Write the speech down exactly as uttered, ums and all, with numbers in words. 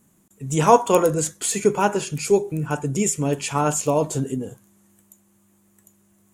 Die Hauptrolle des psychopathischen Schurken hatte diesmal Charles Laughton inne.